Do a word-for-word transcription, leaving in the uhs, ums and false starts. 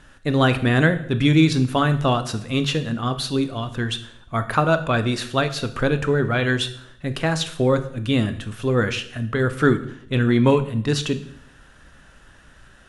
In like manner, the beauties and fine thoughts of ancient and obsolete authors are caught up by these flights of predatory writers and cast forth again to flourish and bear fruit in a remote and distant